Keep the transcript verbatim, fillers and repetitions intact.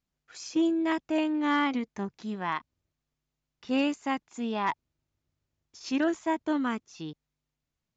不審な点があるときは、警察や城里町、